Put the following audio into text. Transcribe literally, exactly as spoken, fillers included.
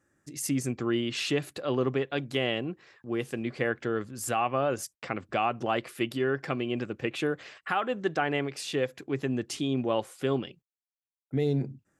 season three shift a little bit again with a new character of Zava, this kind of godlike figure coming into the picture. How did the dynamics shift within the team while filming? I mean,